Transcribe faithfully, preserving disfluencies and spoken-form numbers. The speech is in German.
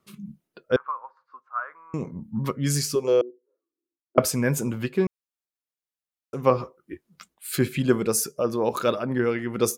einfach auch zu zeigen, wie sich so eine Abstinenz entwickeln. Einfach für viele wird das, also auch gerade Angehörige, wird das